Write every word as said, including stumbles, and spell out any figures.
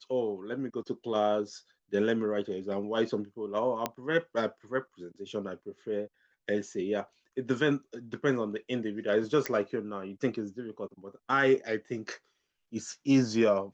oh, let me go to class, then let me write an exam. Why some people like, oh, I prefer I prefer presentation, I prefer essay. Yeah, it depends it depends on the individual. It's just like you now. You think it's difficult, but I I think it's easier